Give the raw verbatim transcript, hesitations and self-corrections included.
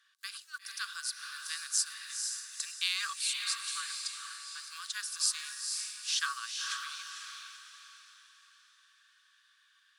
Making up to the husband and then it says, with an air of saucy clarity, as much as to say, shall I dream?